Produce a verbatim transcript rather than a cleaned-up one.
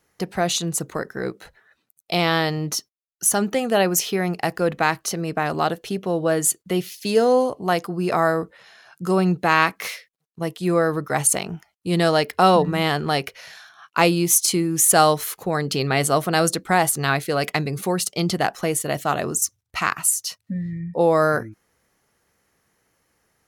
depression support group. And something that I was hearing echoed back to me by a lot of people was they feel like we are going back, like you are regressing, you know, like, oh mm-hmm. man, like I used to self-quarantine myself when I was depressed. And now I feel like I'm being forced into that place that I thought I was past. Mm-hmm. Or